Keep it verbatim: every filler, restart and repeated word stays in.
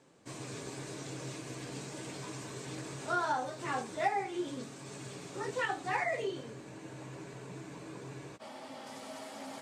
Oh, look how dirty. Look how dirty.